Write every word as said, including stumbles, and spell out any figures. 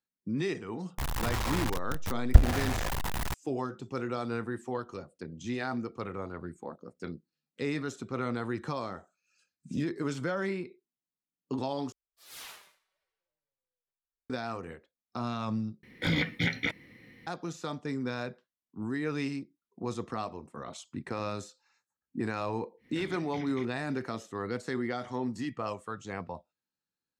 new, like we were, trying to convince Ford to put it on every forklift and G M to put it on every forklift and Avis to put it on every car. You, it was very long without it. Um, that was something that really was a problem for us because, you know, even when we would land a customer, let's say we got Home Depot, for example,